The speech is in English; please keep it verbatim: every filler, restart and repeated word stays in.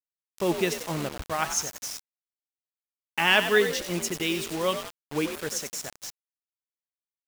focused on the process. Average in today's world, wait for success.